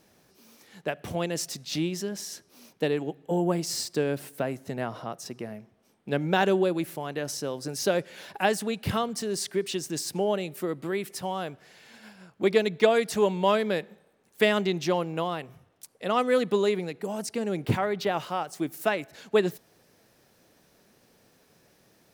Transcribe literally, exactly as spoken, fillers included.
that point us to Jesus, that it will always stir faith in our hearts again, no matter where we find ourselves. And so as we come to the scriptures this morning for a brief time, we're going to go to a moment found in John nine. And I'm really believing that God's going to encourage our hearts with faith, where the